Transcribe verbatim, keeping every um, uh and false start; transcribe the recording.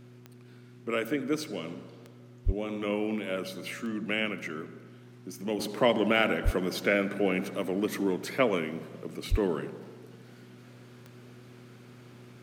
But I think this one, the one known as the shrewd manager, is the most problematic from the standpoint of a literal telling of the story.